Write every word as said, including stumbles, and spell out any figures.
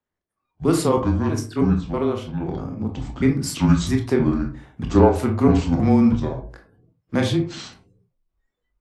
بص هو كمان سترويدز برضه عشان نبقى متفقين، السترويدز دي بتبقى بتلعب في الجروث هرمون بتاعك. ماشي.